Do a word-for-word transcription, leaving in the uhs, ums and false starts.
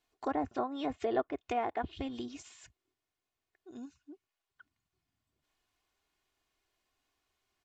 corazón y hacer lo que te haga feliz. Ujú.